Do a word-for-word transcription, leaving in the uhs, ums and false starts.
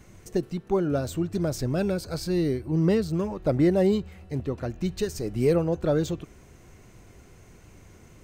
Este tipo en las últimas semanas, hace un mes, ¿no? También ahí en Teocaltiche se dieron otra vez otro